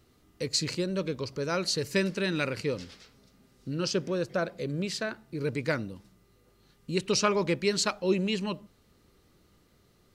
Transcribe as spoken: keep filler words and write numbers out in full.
exigiendo que Cospedal se centre en la región. No se puede estar en misa y repicando. Y esto es algo que piensa hoy mismo